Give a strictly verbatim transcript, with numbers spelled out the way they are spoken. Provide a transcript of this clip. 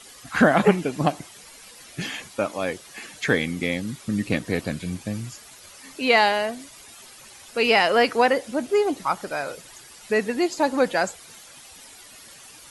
ground and like that like train game when you can't pay attention to things. Yeah, but yeah, like what? What did they even talk about? Did they just talk about just?